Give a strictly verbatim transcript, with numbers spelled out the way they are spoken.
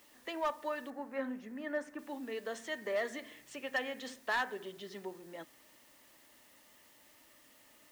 Tem o apoio do governo de Minas, que por meio da SEDESE, Secretaria de Estado de Desenvolvimento